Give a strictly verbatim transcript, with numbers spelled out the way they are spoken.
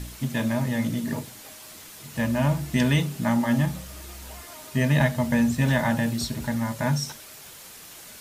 Ini channel, yang ini grup. Channel, pilih namanya, pilih icon pensil yang ada di sudukan atas.